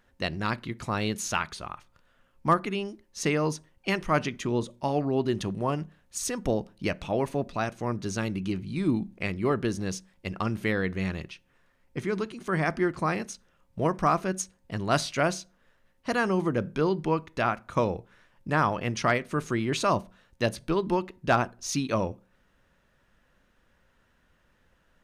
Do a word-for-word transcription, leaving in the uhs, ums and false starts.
that knock your clients' socks off. Marketing, sales, and project tools all rolled into one simple yet powerful platform designed to give you and your business an unfair advantage. If you're looking for happier clients, more profits, and less stress, head on over to build book dot co now and try it for free yourself. That's build book dot co.